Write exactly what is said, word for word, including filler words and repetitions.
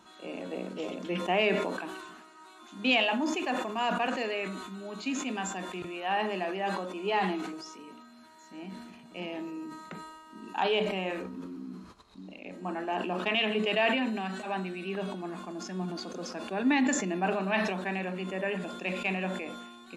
eh, de, de, de esta época. Bien, la música formaba parte de muchísimas actividades de la vida cotidiana, inclusive, ¿sí? Eh, hay este, eh, bueno, la, los géneros literarios no estaban divididos como los conocemos nosotros actualmente, sin embargo nuestros géneros literarios, los tres géneros que, que